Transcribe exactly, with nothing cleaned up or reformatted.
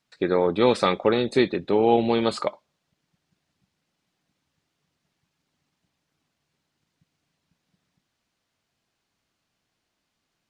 ですけど、りょうさん、これについてどう思いますか？